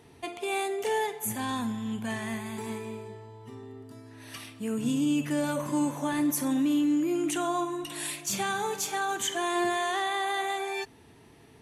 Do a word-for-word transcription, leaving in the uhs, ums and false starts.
变得苍白，有一个呼唤从命运中悄悄传来。